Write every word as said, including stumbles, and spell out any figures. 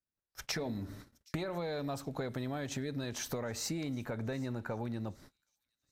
В чем? Первое, насколько я понимаю, очевидно, это что Россия никогда ни на кого не, нап...